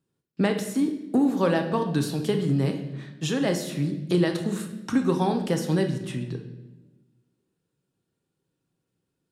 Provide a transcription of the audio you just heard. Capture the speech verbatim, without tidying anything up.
Ma psy ouvre la porte de son cabinet, je la suis et la trouve plus grande qu'à son habitude.